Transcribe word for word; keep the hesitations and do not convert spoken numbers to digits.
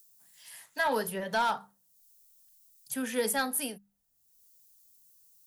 那我觉得就是像自己